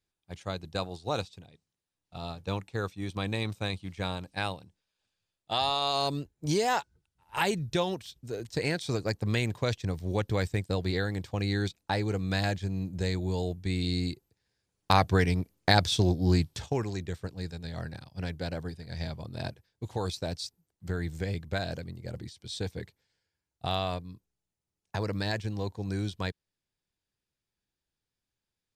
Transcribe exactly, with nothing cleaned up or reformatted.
I tried the devil's lettuce tonight. Uh, don't care if you use my name. Thank you, John Allen. Um, yeah, I don't, the, to answer the, like the main question of what do I think they'll be airing in twenty years, I would imagine they will be operating absolutely, totally differently than they are now. And I'd bet everything I have on that. Of course, that's very vague bet. I mean, you got to be specific. Um, I would imagine local news might